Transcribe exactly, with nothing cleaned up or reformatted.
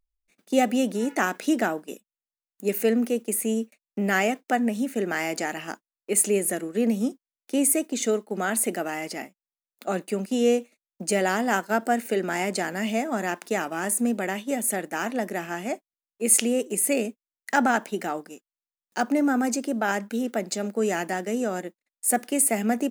कि अब ये गीत आप ही गाओगे। ये फिल्म के किसी नायक पर नहीं फिल्माया जा रहा, इसलिए ज़रूरी नहीं कि इसे किशोर कुमार से गवाया जाए। और क्योंकि ये जलाल आगा पर फिल्माया जाना है और आपकी आवाज़ में बड़ा ही असरदार लग रहा है, इसलिए इसे अब आप ही गाओगे। अपने मामा जी की बात भी पंचम को याद आ गई और सबकी सहमति